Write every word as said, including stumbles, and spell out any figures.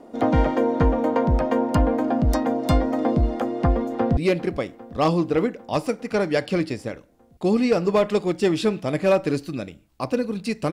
రీ ఎంట్రీపై రాహుల్ ద్రవిడ్ ఆసక్తికర వ్యాఖ్యలు చేశాడు. కోహ్లీ అందుబాటులోకి వచ్చే విషయం తనకెలా తెలుస్తుందని, అతని గురించి తన